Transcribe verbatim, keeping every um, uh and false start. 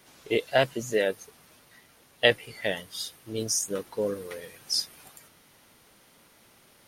The epithet "epicans" means the glorious.